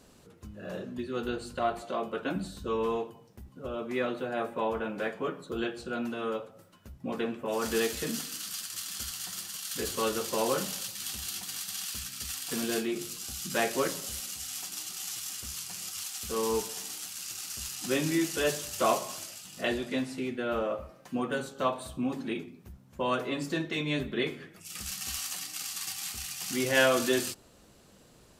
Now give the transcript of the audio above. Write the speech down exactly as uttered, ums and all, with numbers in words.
Uh, these were the start stop buttons. So uh, we also have forward and backward. So let's run the motor in forward direction. This was the forward. Similarly backward. So when we press stop, as you can see, the motor stops smoothly. For instantaneous brake, we have this